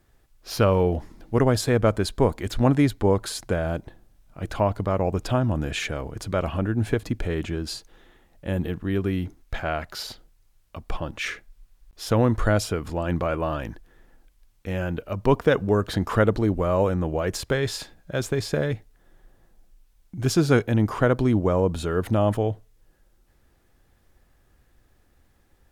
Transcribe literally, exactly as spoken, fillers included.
So what do I say about this book? It's one of these books that I talk about all the time on this show. It's about one hundred fifty pages, and it really packs a punch. So impressive line by line. And a book that works incredibly well in the white space, as they say. This is a, an incredibly well-observed novel.